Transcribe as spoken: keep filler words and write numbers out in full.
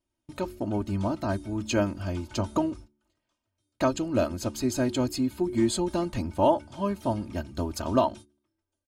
急服務電話大故障係作工。教宗良十四世再次呼籲蘇丹停火，開放人道走廊。